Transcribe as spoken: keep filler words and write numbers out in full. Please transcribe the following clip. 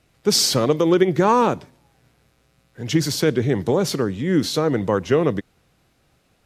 the Son of the living God. And Jesus said to him, Blessed are you, Simon Bar-Jonah,